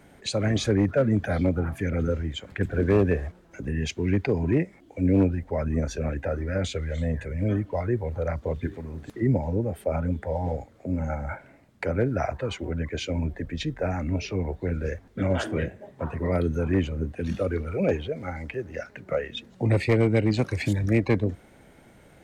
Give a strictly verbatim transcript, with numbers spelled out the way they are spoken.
sarà inserita all'interno della Fiera del Riso, che prevede degli espositori, ognuno dei quali di nazionalità diverse ovviamente, ognuno dei quali porterà i propri prodotti, in modo da fare un po' una carrellata su quelle che sono tipicità, non solo quelle nostre, in particolare del riso del territorio veronese, ma anche di altri paesi. Una Fiera del Riso che finalmente